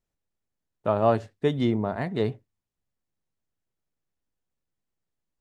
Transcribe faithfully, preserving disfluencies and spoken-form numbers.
Trời ơi, cái gì mà ác vậy?